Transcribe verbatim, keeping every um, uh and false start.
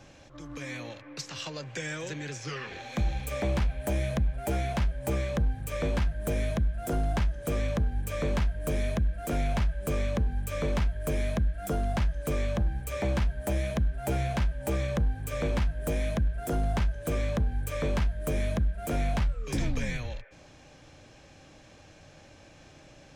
Dubeo, استحلدeo, زميرزو.